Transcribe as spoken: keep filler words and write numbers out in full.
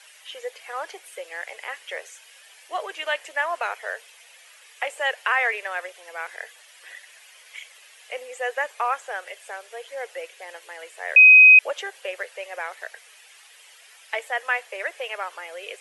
She's a talented singer and actress. What would you like to know about her? I said, I already know everything about her. And he says, that's awesome. It sounds like you're a big fan of Miley Cyrus. What's your favorite thing about her? I said my favorite thing about Miley is